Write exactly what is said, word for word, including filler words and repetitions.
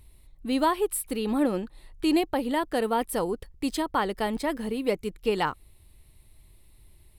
विवाहित स्त्री म्हणून तिने पहिला करवा चौथ तिच्या पालकांच्या घरी व्यतीत केला.